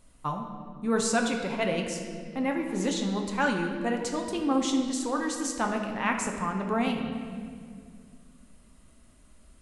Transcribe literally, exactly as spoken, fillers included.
Well, you are subject to headaches, and every physician will tell you that a tilting motion disorders the stomach and acts upon the brain.